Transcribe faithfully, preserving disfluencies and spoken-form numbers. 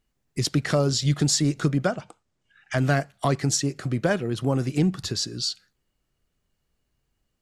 it's because you can see it could be better. And that I can see it can be better is one of the impetuses